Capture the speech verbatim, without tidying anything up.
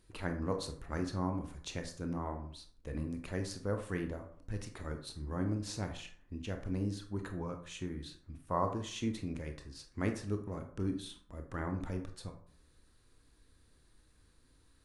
came lots of plate armour for chest and arms. Then in the case of Elfrida, petticoats and Roman sash and Japanese wickerwork shoes and father's shooting gaiters made to look like boots by brown paper top.